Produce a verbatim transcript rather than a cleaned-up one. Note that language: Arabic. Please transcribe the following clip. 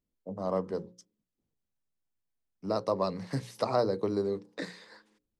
يا نهار أبيض! لأ طبعًا استحالة كل دول.